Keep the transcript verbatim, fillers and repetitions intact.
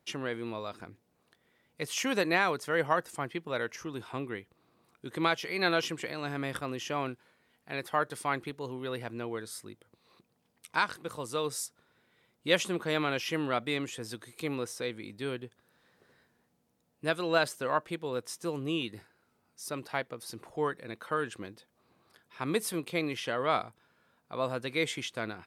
It's true that now it's very hard to find people that are truly hungry. And it's hard to find people who really have nowhere to sleep. Nevertheless, there are people that still need some type of support and encouragement.